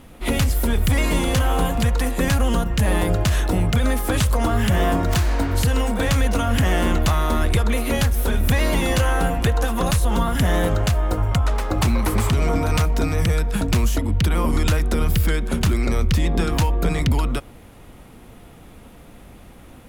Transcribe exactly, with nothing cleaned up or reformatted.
Helt förvirrad, vet du hur hon har tänkt. Hon ber mig först komma hem, sen hon ber mig dra hem. ah, Jag blir helt förvirrad, vet du vad som har hänt. Kommer från slummen där natten är het, noll tjugotre och vi lightar en fet. Lugna tider, vapen igår.